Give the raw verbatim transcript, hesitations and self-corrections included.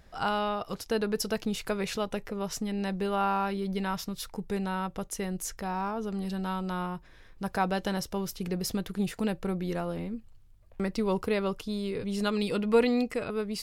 A od té doby, co ta knížka vyšla, tak vlastně nebyla jediná snad skupina pacientská zaměřená na, na K B T nespavosti, kde bychom tu knížku neprobírali. Matthew Walker je velký významný odborník ve výzkumu